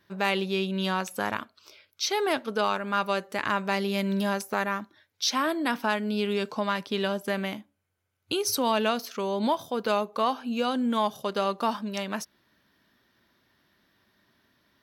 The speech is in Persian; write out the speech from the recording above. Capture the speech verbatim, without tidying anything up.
اولیه‌ای نیاز دارم؟ چه مقدار مواد اولیه نیاز دارم؟ چند نفر نیروی کمکی لازمه؟ این سوالات رو ما خودآگاه یا ناخودآگاه میایم